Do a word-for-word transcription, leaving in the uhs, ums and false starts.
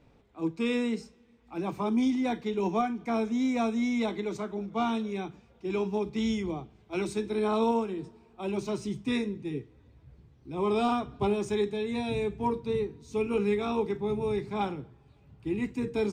A ustedes, a la familia que los banca día a día, que los acompaña, que los motiva, a los entrenadores, a los asistentes. La verdad, para la Secretaría de Deporte son los legados que podemos dejar, que en este tercer